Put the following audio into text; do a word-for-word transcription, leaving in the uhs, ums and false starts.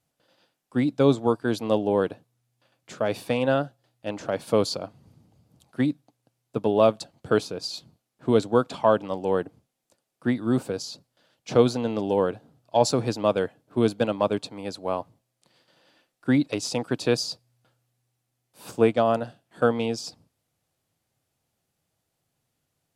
Greet those workers in the Lord, Tryphena and Tryphosa. Greet the beloved Persis, who has worked hard in the Lord. Greet Rufus, chosen in the Lord, also his mother, who has been a mother to me as well. Greet Asyncritus, Phlegon, Hermes,